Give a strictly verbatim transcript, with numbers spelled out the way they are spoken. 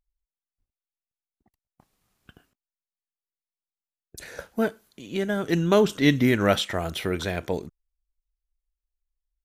Well, you know, in most Indian restaurants, for example,